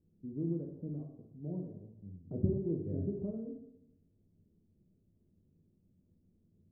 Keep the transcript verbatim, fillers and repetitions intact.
the rumor that came out this morning, I believe it was yeah. Overtime.